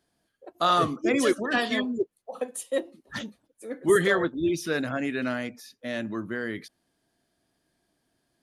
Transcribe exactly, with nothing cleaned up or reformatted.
Um, anyway, we're here, we're here with Lisa and Honey tonight, and we're very excited.